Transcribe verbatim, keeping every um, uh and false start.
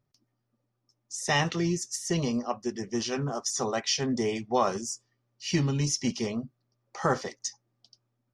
Sandley's singing of the division of Selection Day was, humanly speaking, perfect.